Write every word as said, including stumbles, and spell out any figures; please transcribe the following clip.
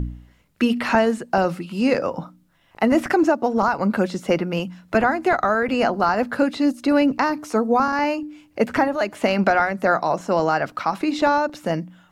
because of you. And this comes up a lot when coaches say to me, but aren't there already a lot of coaches doing X or Y? It's kind of like saying, but aren't there also a lot of coffee shops? And